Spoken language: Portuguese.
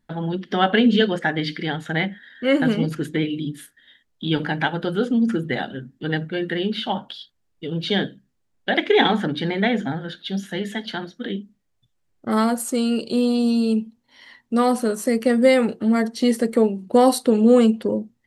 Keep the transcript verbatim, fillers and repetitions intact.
muito, então eu aprendi a gostar desde criança, né? Das Uhum. músicas da Elis. E eu cantava todas as músicas dela. Eu lembro que eu entrei em choque. Eu não tinha. Eu era criança, não tinha nem dez anos, acho que tinha uns seis, sete anos por aí. Ah, sim. E, nossa, você quer ver um artista que eu gosto muito?